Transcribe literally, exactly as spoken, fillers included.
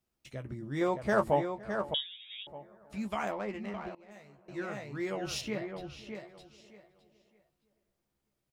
You got to be real careful. Real careful. If you violate an N D A, you're real shit.